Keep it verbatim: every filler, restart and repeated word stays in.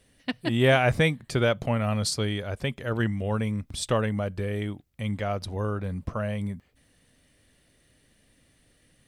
Yeah, I think to that point, honestly, I think every morning starting my day in God's Word and praying,